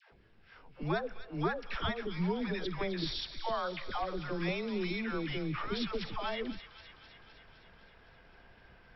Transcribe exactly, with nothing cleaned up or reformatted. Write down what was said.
What, what kind of movement is going to spark out of the main leader being crucified?